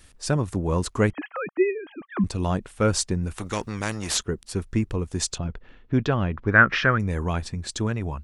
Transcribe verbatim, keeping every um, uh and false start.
Some of the world's greatest ideas have come to light first in the forgotten manuscripts of people of this type who died without showing their writings to anyone.